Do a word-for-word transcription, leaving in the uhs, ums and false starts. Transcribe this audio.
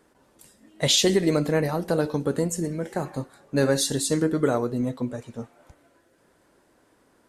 È scegliere di mantenere alta la competenza del mercato, devo essere sempre più bravo dei miei competitor.